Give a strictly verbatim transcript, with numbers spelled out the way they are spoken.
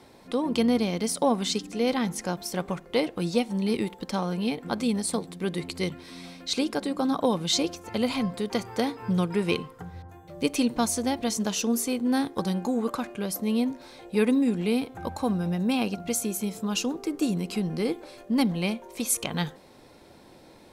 genereres oversiktlige regnskapsrapporter og jevnlige utbetalinger av dine solgte produkter, slik at du kan ha oversikt eller hente ut dette når du vil. De tilpassede presentasjonssidene og den gode kartløsningen gjør det mulig å komme med meget presis informasjon til dine kunder, nemlig fiskerne.